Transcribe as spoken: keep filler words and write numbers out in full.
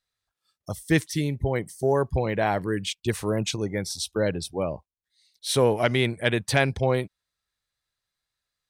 a fifteen point four point average differential against the spread as well. So, I mean, at a ten point